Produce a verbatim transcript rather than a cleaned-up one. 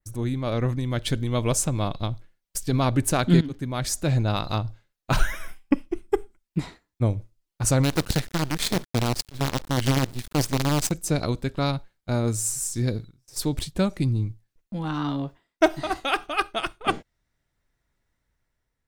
s dlouhýma rovnýma černýma vlasama a s těma bicáky, mm. jako ty máš stehna a, a no. A zároveň je to křehká duše, která zpívá o tom, že dívka zlomená srdce a utekla uh, s, je, s svou přítelkyní. Wow.